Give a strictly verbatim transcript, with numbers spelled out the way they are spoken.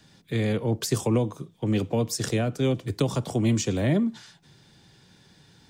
או פסיכולוג או מרפאות פסיכיאטריות בתוך התחומים שלהם,